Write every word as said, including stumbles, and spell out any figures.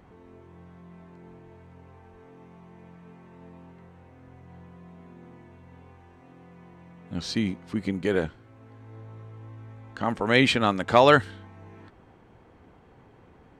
Let's see if we can get a confirmation on the color.